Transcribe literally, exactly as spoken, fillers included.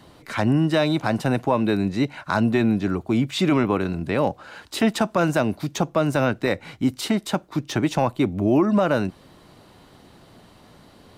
간장이 반찬에 포함되는지 안 되는지를 놓고 입씨름을 벌였는데요. 칠첩반상, 구첩반상 할 때 이 칠첩, 구첩이 정확히 뭘 말하는지